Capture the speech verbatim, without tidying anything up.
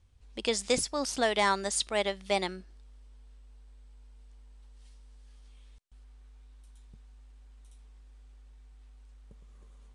because this will slow down the spread of venom.